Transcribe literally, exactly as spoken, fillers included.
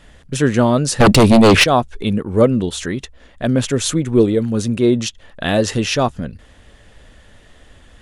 Mister Johns had taken a shop in Rundle Street, and Mister Sweetwilliam was engaged as his shopman.